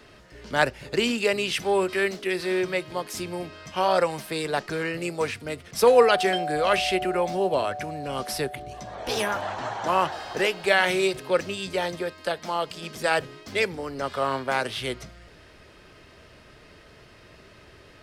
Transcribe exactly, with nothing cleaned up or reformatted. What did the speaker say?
Már régen is volt öntöző, meg maximum háromféle kölni, most meg szól a csöngő, azt se tudom, hova tudnak szökni. Pia! Ma reggel hétkor négyen jöttek ma a képzád, nem mondnak a verset.